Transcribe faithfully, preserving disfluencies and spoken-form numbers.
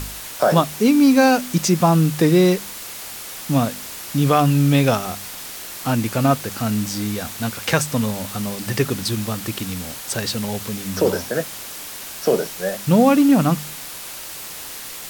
はい、まあエミがいちばん手で、まあにばんめがアンリかなって感じやん。なんかキャストのあの出てくる順番的にも最初のオープニングのそうですねそうですねの割にはなんか